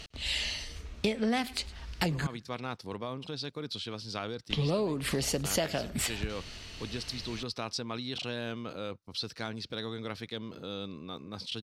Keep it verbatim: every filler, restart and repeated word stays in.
It left a výtvarná tvorba, on se jako, což je vlastně závěr tý glowed for some seconds. Píše, že jo, od dětství toužil stát se malířem, po setkání s pedagogem grafikem na, na střední